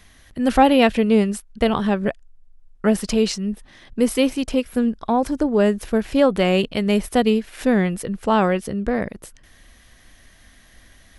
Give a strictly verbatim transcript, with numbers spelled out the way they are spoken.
In the Friday afternoons, they don't have re- recitations. Miss Stacy takes them all to the woods for a field day, and they study ferns and flowers and birds.